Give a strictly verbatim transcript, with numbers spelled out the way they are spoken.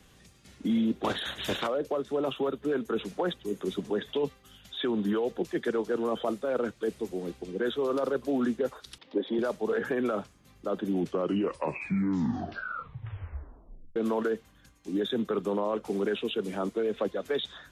Y pues se sabe cuál fue la suerte del presupuesto. El presupuesto se hundió porque creo que era una falta de respeto con el Congreso de la República decir a por ejemplo la, la tributaria así que no le hubiesen perdonado al Congreso semejante desfachatez.